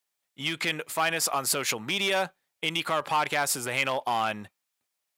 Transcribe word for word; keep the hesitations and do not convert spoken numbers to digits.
You can find us on social media. IndyCar Podcast is the handle on